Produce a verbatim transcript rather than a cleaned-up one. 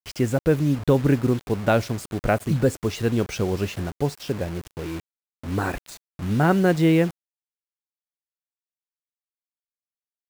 zapewni dobry grunt pod dalszą współpracę i bezpośrednio przełoży się na postrzeganie Twojej marki. Mam nadzieję,